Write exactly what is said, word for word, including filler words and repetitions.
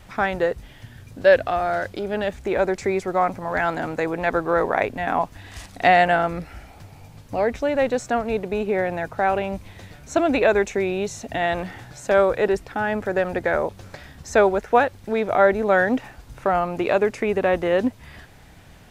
behind it that are, even if the other trees were gone from around them, they would never grow right now. And um, largely they just don't need to be here, and they're crowding some of the other trees, and so it is time for them to go. So with what we've already learned from the other tree that I did,